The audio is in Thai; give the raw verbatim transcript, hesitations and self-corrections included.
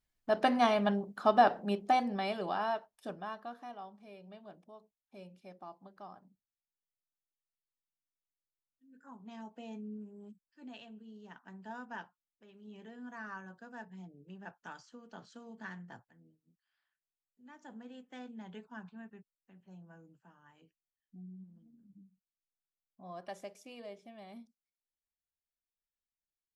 แล้วเป็นไงมันเขาแบบมีเต้นไหมหรือว่าส่วนมากก็แค่ร้องเพลงไม่เหมือนพวกเพลง K-pop เมื่อก่อนมันออกแนวเป็นคือในเอ็มวีอ่ะมันก็แบบไปมีเรื่องราวแล้วก็แบบเห็นมีแบบต่อสู้ต่อสู้กันแต่มันน่าจะไม่ได้เต้นนะด้วยความที่มันเป็นเป็นเพลง Maroon ไฟว์อือืมมโอ้แต่เซ็กซี่เลยใช่ไหม